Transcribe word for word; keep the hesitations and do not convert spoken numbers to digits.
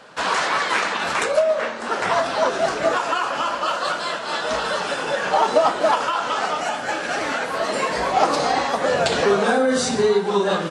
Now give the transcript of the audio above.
Whenever she will have